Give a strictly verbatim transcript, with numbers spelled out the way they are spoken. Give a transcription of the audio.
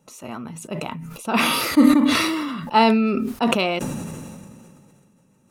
to say on this again. Sorry. um, okay.